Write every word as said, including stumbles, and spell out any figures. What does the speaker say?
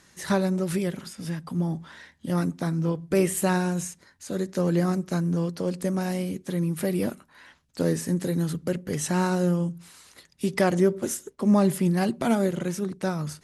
jalando fierros, o sea, como levantando pesas, sobre todo levantando todo el tema de tren inferior. Entonces, entreno súper pesado y cardio, pues como al final para ver resultados.